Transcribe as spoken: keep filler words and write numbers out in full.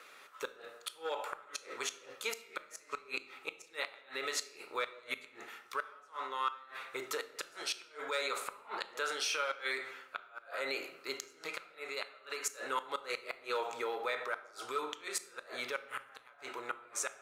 the Tor project, which gives you basically internet anonymity, where you can browse online. It, it doesn't show where you're from. It doesn't show uh, any. It doesn't pick up any of the analytics that normally any of your web browsers will do, so that you don't have to have people know exactly